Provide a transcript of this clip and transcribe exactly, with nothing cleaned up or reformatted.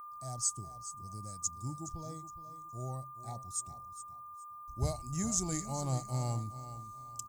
app stores, whether that's Google Play or Apple Store. Well, usually on a um,